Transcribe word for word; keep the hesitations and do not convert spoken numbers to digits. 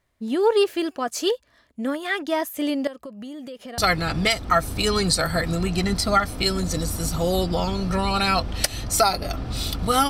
यो रिफिलपछि नयाँ ग्यास सिलिन्डरको बिल देखेर are not met, our feelings are hurt, and then we get into our feelings and it's this whole long drawn out saga. Well,